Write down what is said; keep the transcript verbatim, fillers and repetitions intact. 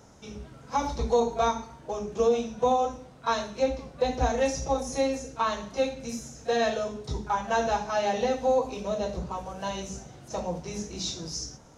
We have to go back on drawing board and get better responses and take this dialogue to another higher level in order to harmonize some of these issues.